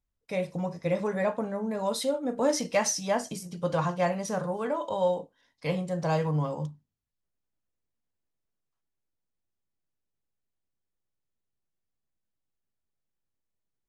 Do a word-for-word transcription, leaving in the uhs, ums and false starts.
que es como que querés volver a poner un negocio, ¿me puedes decir qué hacías y si tipo te vas a quedar en ese rubro o querés intentar algo nuevo?